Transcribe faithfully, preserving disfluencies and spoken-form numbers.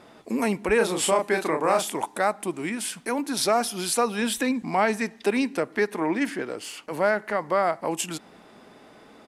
Uma empresa só, a Petrobras, trocar tudo isso é um desastre. Os Estados Unidos têm mais de trinta petrolíferas. Vai acabar a utilização.